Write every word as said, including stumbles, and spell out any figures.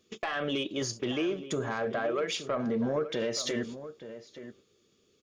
family is believed to have diverged from the more terrestrial